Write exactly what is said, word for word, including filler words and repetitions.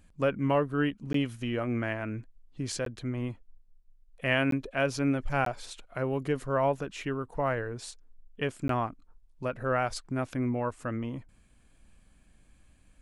"Let Marguerite leave the young man," he said to me, "and, as in the past, I will give her all that she requires. If not, let her ask nothing more from me."